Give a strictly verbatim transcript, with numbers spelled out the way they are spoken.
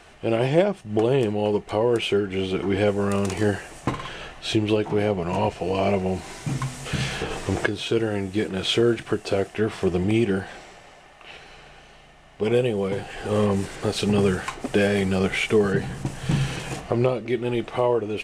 And I half blame all the power surges that we have around here. Seems like we have an awful lot of them. I'm considering getting a surge protector for the meter. But anyway, um, that's another day, another story. I'm not getting any power to this